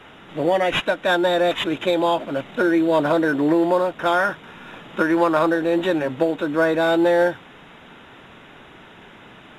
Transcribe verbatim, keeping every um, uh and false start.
The one I stuck on that actually came off in a thirty-one hundred Lumina car, thirty-one hundred engine. They're bolted right on there.